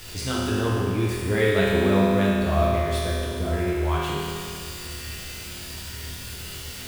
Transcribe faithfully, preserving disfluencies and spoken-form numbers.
Is not the noble youth very like a well-bred dog in respect of guarding and watching?